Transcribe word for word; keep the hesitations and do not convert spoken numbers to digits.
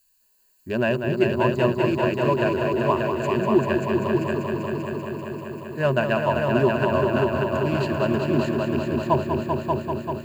原来胡锦涛将黑白交加的文化全部产生在这让大家仿佛又看到了推史般的历史般的创创创创创创。